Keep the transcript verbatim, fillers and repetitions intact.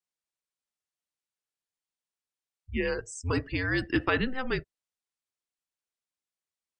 Yes, my parent if I didn't have my